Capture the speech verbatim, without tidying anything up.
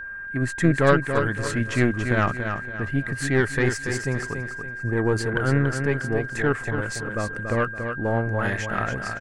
It was too dark for her to see Jude without, but he could see her face distinctly, and there was an unmistakable tearfulness about the dark, long-lashed eyes.